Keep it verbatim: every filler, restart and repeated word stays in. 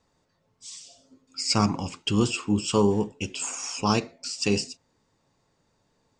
Some of those who saw it fled ceased.